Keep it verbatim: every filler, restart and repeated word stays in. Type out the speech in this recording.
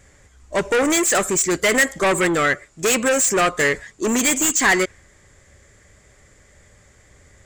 Opponents of his Lieutenant Governor, Gabriel Slaughter, immediately challenged